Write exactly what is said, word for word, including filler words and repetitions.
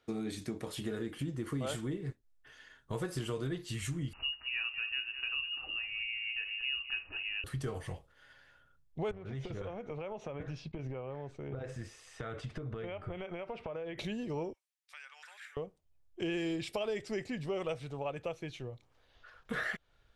euh, j'étais au Portugal avec lui, des fois il Ouais. jouait. En fait, c'est le genre de mec qui joue, il... Twitter, genre. Ouais, mais en Le fait, mec, c'est- il c'est- va- en fait, vraiment, c'est un mec dissipé, ce gars, vraiment, c'est... Bah, c'est c'est un TikTok La brain, dernière, quoi. la dernière fois, je parlais avec lui, gros. Enfin, il y a longtemps, tu vois. Et je parlais avec tout avec lui, tu vois, là, je vais devoir aller taffer, tu vois.